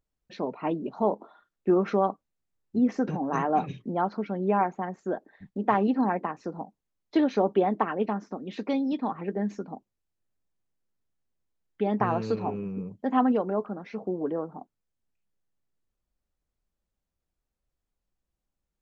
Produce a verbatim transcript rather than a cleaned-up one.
手牌以后，比如说一四筒来了，你要凑成一二三四，你打一筒还是打四筒？这个时候别人打了一张四筒，你是跟一筒还是跟四筒？别人打了四筒，嗯、那他们有没有可能是胡五六筒？